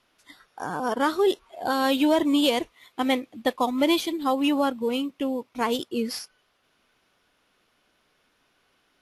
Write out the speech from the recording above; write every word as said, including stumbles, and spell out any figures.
uh, Rahul, uh, you are near. I mean, the combination how you are going to try is